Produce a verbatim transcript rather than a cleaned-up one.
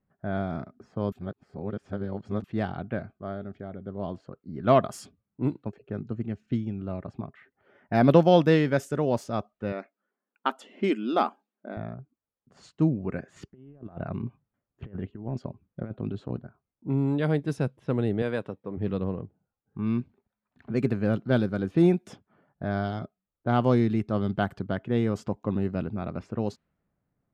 Eh, så årets Heavy den fjärde, vad är den fjärde? Det var alltså i lördags. Mm. De, fick en, de fick en fin lördagsmatch. Eh, men då valde ju Västerås att, eh, att hylla eh, storspelaren Fredrik Johansson. Jag vet inte om du såg det. Mm, jag har inte sett ceremoni, men jag vet att de hyllade honom. Mm. Vilket är väldigt, väldigt fint. Eh, det här var ju lite av en back-to-back-grej och Stockholm är ju väldigt nära Västerås.